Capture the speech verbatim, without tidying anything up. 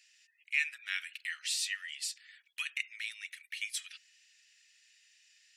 and the Mavic Air series, but it mainly competes with